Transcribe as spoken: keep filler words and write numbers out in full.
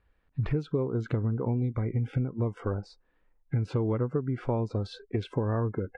and his will is governed only by infinite love for us, and so whatever befalls us is for our good.